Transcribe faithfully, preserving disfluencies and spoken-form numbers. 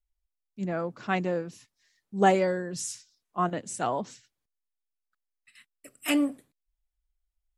you know, kind of layers on itself. And